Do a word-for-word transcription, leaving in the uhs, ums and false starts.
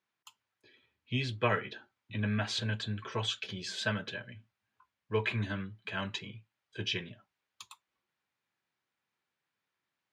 He is buried in the Massanutten Cross Keys Cemetery, Rockingham County, Virginia.